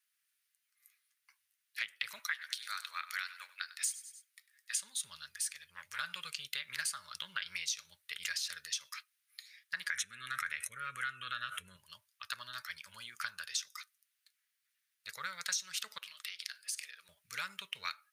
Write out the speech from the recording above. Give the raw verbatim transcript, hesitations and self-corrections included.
はい、え今回のキーワードはブランドなんです。でそもそもなんですけれども、ブランドと聞いて皆さんはどんなイメージを持っていらっしゃるでしょうか。何か自分の中でこれはブランドだなと思うもの、頭の中に思い浮かんだでしょうか。でこれは私の一言の定義なんですけれども、ブランドとは